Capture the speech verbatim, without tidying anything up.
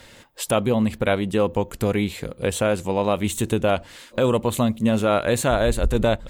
stabilných pravidel, po ktorých es a es volala. Vy ste teda europoslankyňa za es a es a teda